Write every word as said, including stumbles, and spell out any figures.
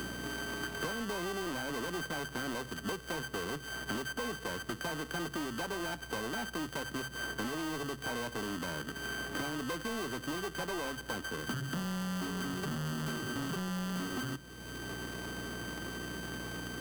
Rainbow Helium Light already sliced down loads of baked toast fillers, and with space toast because it comes through a double wrap for lasting toughness and reusable polyethylene bag. Trying the baking is a community club award sponsor.